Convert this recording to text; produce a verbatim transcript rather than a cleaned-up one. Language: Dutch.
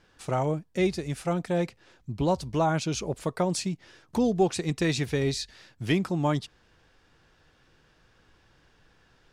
Vrouwen, eten in Frankrijk, bladblazers op vakantie, coolboxen in T G V's, winkelmandje.